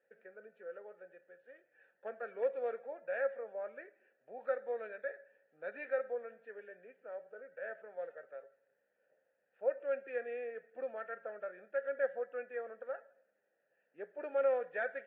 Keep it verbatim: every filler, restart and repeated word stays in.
కింద నుంచి వెళ్ళకూడదని చెప్పేసి కొంత లోతు వరకు డయాఫ్రమ్ వాల్ ని భూగర్భంలో అంటే నదీ గర్భంలో నుంచి వెళ్లే నీటిని ఆపుతానికి డయాఫ్రమ్ వాల్ కడతారు. ఫోర్ ట్వంటీ అని ఎప్పుడు మాట్లాడుతూ ఉంటారు. ఇంతకంటే ఫోర్ ట్వంటీ ఏమైనా ఉంటుందా? ఎప్పుడు మనం జాతికి